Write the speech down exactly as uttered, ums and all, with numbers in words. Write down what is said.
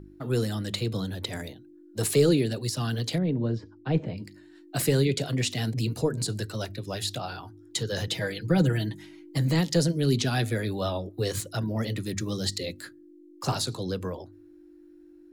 not really on the table in Hatarian. The failure that we saw in Hatarian was, I think, a failure to understand the importance of the collective lifestyle to the Hatarian brethren, and that doesn't really jive very well with a more individualistic, classical liberal